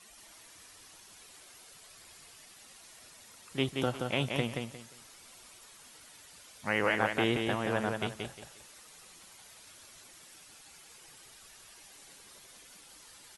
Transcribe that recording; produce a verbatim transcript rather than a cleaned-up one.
Listo, Einstein. Muy buena pista, muy buena pista.